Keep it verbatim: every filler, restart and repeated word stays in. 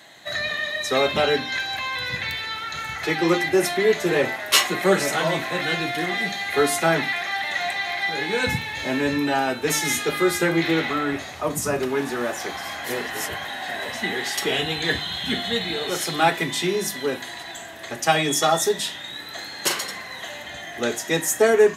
So I thought I'd take a look at this beer today. It's the first time you've had Night of Germany? First time. Very good. And then uh, this is the first time we did a brewery outside of Windsor, Essex. So you're expanding your, your videos. Got some mac and cheese with Italian sausage. Let's get started.